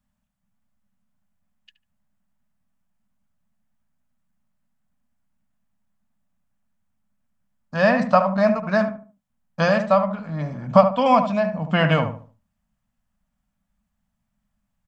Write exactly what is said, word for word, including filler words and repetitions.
É, estava ganhando o Grêmio. É, estava. eh, Empatou ontem, né? Ou perdeu?